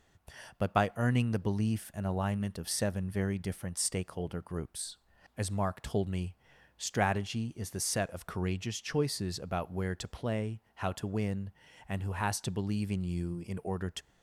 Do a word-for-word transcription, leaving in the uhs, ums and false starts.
but by earning the belief and alignment of seven very different stakeholder groups. As Mark told me, strategy is the set of courageous choices about where to play, how to win, and who has to believe in you in order to